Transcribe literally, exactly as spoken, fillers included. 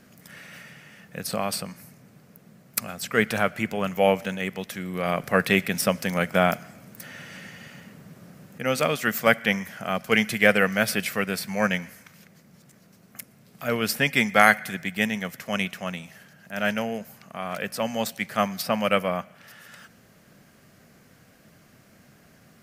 It's awesome. Uh, it's great to have people involved and able to uh, partake in something like that. You know, as I was reflecting, uh, putting together a message for this morning, I was thinking back to the beginning of twenty twenty, and I know uh, it's almost become somewhat of a